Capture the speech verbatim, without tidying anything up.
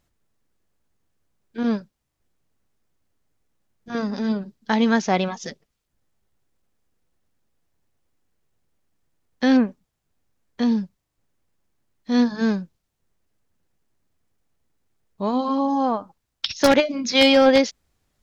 うん、うん、うん。あります、あります。うん、うん、うん、うん。おー。基礎練重要です。